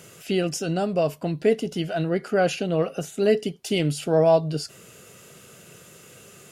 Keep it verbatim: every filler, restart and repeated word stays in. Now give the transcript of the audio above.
fields a number of competitive and recreational athletic teams throughout the school.